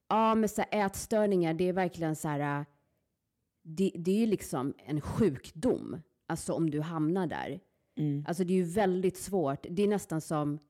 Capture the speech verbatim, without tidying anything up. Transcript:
Ja, men så här, ätstörningar, det är verkligen så här, det, det är ju liksom en sjukdom. Alltså om du hamnar där. Mm. Alltså det är ju väldigt svårt. Det är nästan som,